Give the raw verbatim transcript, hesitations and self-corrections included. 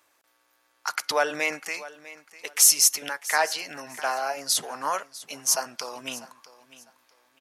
Actualmente existe una calle nombrada en su honor en Santo Domingo.